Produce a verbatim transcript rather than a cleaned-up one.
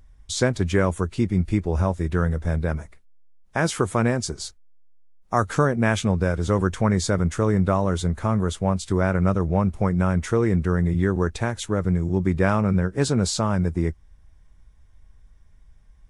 Sent to jail for keeping people healthy during a pandemic. As for finances, our current national debt is over twenty-seven trillion dollars and Congress wants to add another one point nine trillion dollars during a year where tax revenue will be down and there isn't a sign that the